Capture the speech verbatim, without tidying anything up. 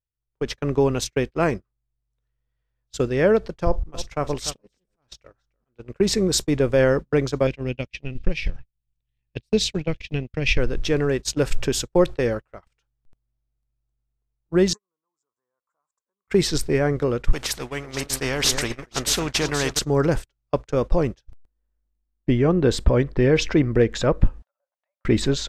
which can go in a straight line. So the air at the top must travel slightly faster, and increasing the speed of air brings about a reduction in pressure. It's this reduction in pressure that generates lift to support the aircraft. Raising increases the angle at which the wing meets the airstream and so generates more lift, up to a point. Beyond this point, the airstream breaks up, increases,